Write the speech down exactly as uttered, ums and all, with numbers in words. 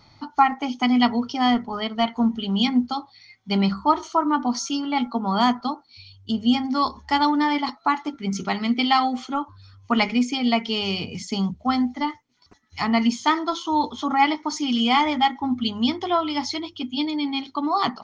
partes están en la búsqueda de poder dar cumplimiento de mejor forma posible al comodato y viendo cada una de las partes, principalmente la U F R O, por la crisis en la que se encuentra, analizando su, sus reales posibilidades de dar cumplimiento a las obligaciones que tienen en el comodato.